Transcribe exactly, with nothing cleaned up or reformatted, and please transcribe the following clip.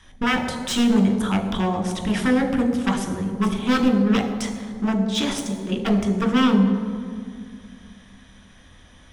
Not two minutes had passed before Prince Vasily, with head erect, majestically entered the room.